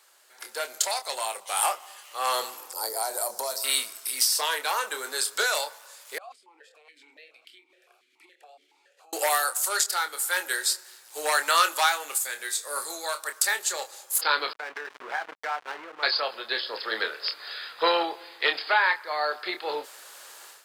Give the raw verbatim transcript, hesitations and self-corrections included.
he doesn't talk a lot about, um, I, I, but he, he signed on to in this bill. He also understands we need to keep people who are first-time offenders, who are non-violent offenders, or who are potential time offenders who haven't gotten, I yield myself an additional three minutes, who, in fact, are people who